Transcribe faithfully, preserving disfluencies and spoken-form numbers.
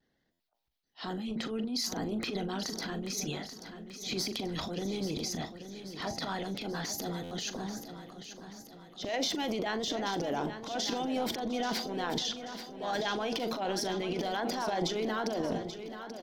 همه اینطور نیستن. این پیرمرد تمیزیه، چیزی که میخوره نمیریزه، حتی الان که مستم. نگاش کن. چشم دیدنشو ندارم. کاش رو میافتاد میرفت خونش. با آدمایی که کار و زندگی دارن توجهی نداره.